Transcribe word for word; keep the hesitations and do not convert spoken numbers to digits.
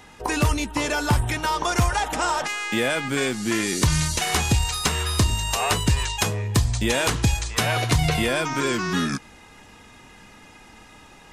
दिलों नी तेरा लक ना मरोड़ा खा। Yeah baby, yeah, yeah baby.